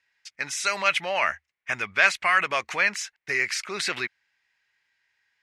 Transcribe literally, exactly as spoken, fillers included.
and so much more. And the best part about Quince, they exclusively